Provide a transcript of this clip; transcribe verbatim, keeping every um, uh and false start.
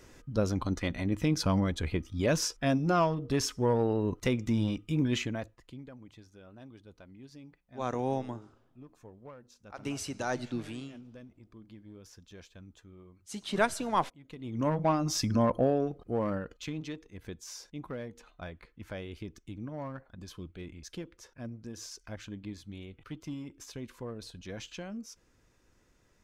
doesn't contain anything, so I'm going to hit yes. And now this will take the English United Kingdom, which is the language that I'm using, o aroma, a densidade do vinho. Se tirassem uma, you can ignore once, ignore all, or change it if it's incorrect. Like if I hit ignore, this will be skipped, and this actually gives me pretty straightforward suggestions.